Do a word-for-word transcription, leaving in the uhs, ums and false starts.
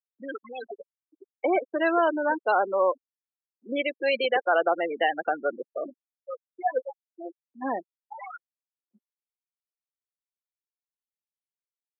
え、それはあの、なんかあの、ミルク入りだからダメみたいな感じなんですか？はい。